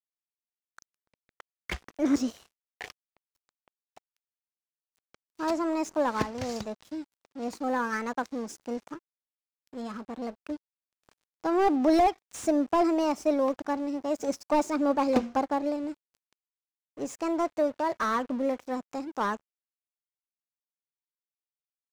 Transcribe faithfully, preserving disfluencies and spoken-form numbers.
और हमने इसको लगा लिया। ये देखिए, ये इसको लगाना काफ़ी मुश्किल था, ये यहाँ पर लग गई। तो वो बुलेट सिंपल हमें ऐसे लोड करने हैं गाइस। इसको ऐसे हमें पहले ऊपर कर लेना। इसके अंदर टोटल आठ बुलेट रहते हैं, तो आठ